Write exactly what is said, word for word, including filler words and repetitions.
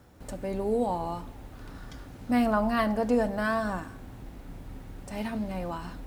จะไปรู้หรอแม่งแล้วงานก็เดือนหน้าจะให้ทำไงวะ